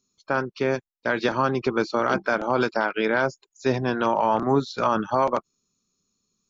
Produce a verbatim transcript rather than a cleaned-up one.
گفتند که در جهانی که به سرعت در حال تغییر است، ذهن نوآموز آنها و